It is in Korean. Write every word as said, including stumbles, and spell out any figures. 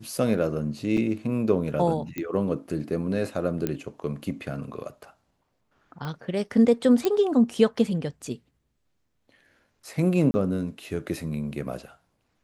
습성이라든지 어. 행동이라든지 요런 것들 때문에 사람들이 조금 기피하는 것 같아. 아, 그래? 근데 좀 생긴 건 귀엽게 생겼지. 생긴 거는 귀엽게 생긴 게 맞아.